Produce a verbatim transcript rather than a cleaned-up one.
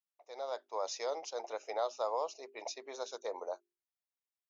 Una trentena d'actuacions entre finals d'agost i principis de setembre.